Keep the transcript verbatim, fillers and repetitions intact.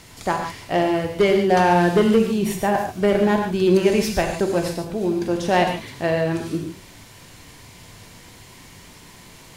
Eh, del, del leghista Bernardini rispetto a questo appunto, cioè eh,